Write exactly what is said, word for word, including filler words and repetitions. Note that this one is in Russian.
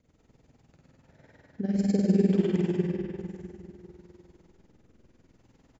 Настя в ютубе.